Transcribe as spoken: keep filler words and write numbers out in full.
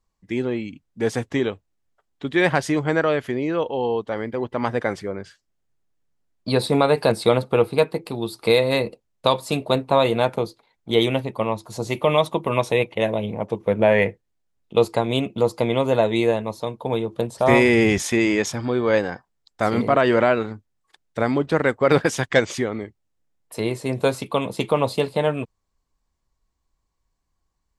tiro y de ese estilo. ¿Tú tienes así un género definido o también te gusta más de canciones? Yo soy más de canciones, pero fíjate que busqué top cincuenta vallenatos y hay una que conozco. O sea, sí conozco, pero no sabía que era vallenato, pues la de los camin los caminos de la vida no son como yo pensaba. Sí, sí, esa es muy buena. También Sí, para llorar. Trae muchos recuerdos esas canciones. sí, sí, entonces sí, cono- sí conocí el género.